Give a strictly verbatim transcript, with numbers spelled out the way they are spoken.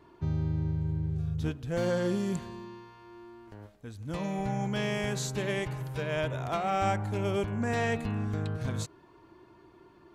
Today, there's no mistake that I could make.